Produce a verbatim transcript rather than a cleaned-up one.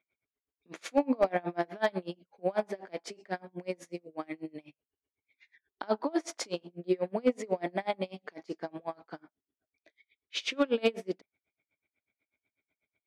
Mfungo wa Ramadhani huanza katika mwezi wa nne. Agosti ndiyo mwezi wa nane katika mwaka. Shule zita